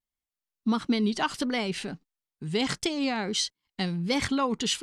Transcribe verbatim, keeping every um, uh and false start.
mag men niet achterblijven. Weg theehuis en weg lotus